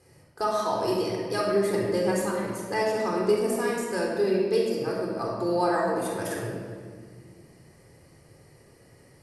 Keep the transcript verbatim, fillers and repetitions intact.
更好一点，要不就选 data science， 但是好像 data science 的对背景要求比较多，然后我就选了生物。